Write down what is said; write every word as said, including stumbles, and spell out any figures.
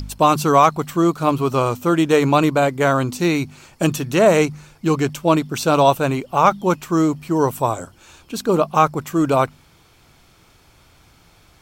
Sponsor AquaTrue comes with a thirty-day money-back guarantee, and today you'll get twenty percent off any AquaTrue purifier. Just go to aqua true dot com.